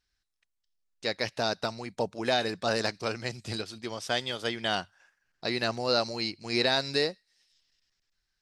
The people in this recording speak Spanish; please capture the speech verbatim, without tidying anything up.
que acá está, está muy popular el pádel actualmente en los últimos años. Hay una, hay una moda muy, muy grande.